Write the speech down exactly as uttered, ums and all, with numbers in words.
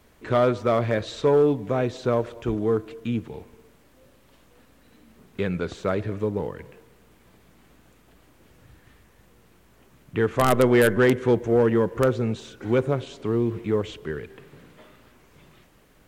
because thou hast sold thyself to work evil in the sight of the Lord. Dear Father, we are grateful for your presence with us through your Spirit.